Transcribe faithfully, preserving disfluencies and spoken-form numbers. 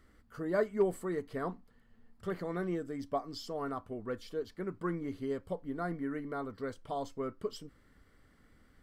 Create your free account. Click on any of these buttons, sign up or register. It's going to bring you here. Pop your name, your email address, password, put some